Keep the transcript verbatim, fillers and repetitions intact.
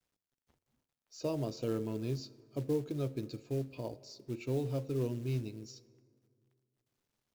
Sama ceremonies are broken up into four parts which all have their own meanings.